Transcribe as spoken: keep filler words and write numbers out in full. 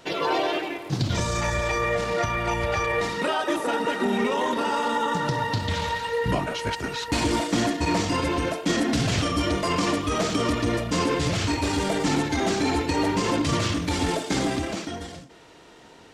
Ràdio Santa Coloma. Bones festes.